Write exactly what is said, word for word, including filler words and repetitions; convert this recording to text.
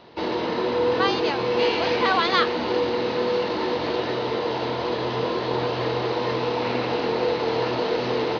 慢一点，我已经开完了。